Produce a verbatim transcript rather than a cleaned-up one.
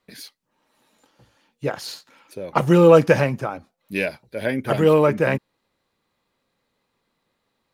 Yes. So I really like the hang time. Yeah, the hang time. I really like the hang